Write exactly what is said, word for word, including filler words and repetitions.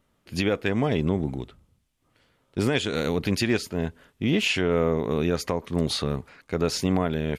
девятое мая и Новый год. Ты знаешь, вот интересная вещь, я столкнулся, когда снимали